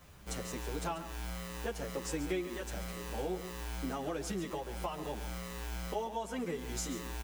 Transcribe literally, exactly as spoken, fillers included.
一齊食早餐，一齊讀聖經，一齊祈禱，然後我哋先至各地返工。個個星期如是。